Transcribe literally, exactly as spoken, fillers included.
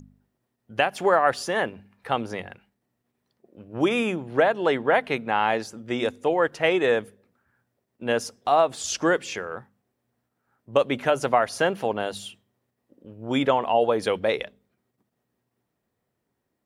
that's where our sin comes in. We readily recognize the authoritativeness of Scripture, but because of our sinfulness, we don't always obey it.